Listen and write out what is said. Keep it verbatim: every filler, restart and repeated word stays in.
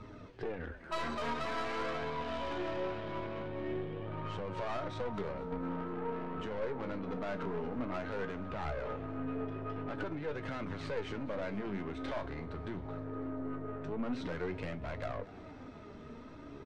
There. So far, so good. Joey went into the back room and I heard him dial. I couldn't hear the conversation, but I knew he was talking to Duke. Two minutes later, he came back out.